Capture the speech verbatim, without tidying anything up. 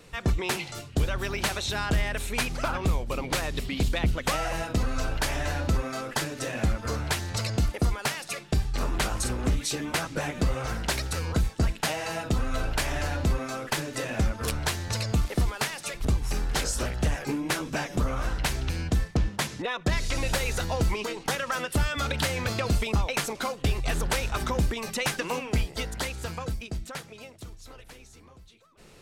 With me, would I really have a shot at a feat? I don't know, but I'm glad to be back like Abra, abracadabra. And for my last trick, I'm about to reach in my back, bruh. Like Abra, abracadabra. And for my last trick, just like that, and I'm back, bruh. Now back in the days of old me, right around the time I became a dope fiend, ate some cocaine as a way of coping. Take the movie, get case of O E, turned me into smiley face emoji.